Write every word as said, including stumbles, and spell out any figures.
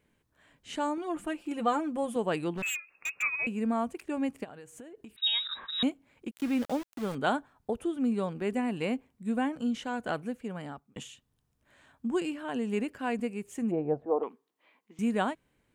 Şanlıurfa Hilvan Bozova yolu yirmi altı kilometre arası iki bin on yılında otuz milyon bedelle Güven İnşaat adlı firma yapmış. Bu ihaleleri kayda geçsin diye yazıyorum. Zira